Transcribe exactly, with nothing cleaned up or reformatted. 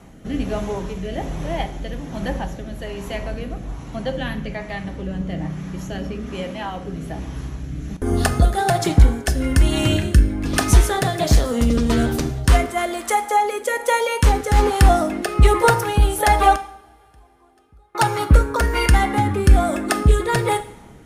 නිගම් බෝකිඩ් වල ඔය ඇත්තටම හොඳ කස්ටමර් සර්විස් එකක් වගේම හොඳ ප්ලාන්ට් එකක් ගන්න පුළුවන් තැනක්. විශ්වාසයෙන් කියන්නේ ආපු නිසා. Look at what you do to me. Since I don't show you love. Chachali chachali chachali chachali oh. You put me inside your. Come me to come me my baby oh. You don't let.